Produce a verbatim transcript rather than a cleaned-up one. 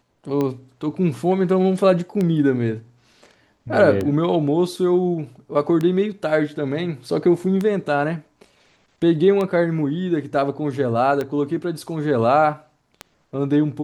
Tô, tô com fome, então vamos falar de comida mesmo. Cara, o Beleza. meu almoço eu, eu acordei meio tarde também, só que eu fui inventar, né? Peguei uma carne moída que tava congelada, coloquei pra descongelar, andei um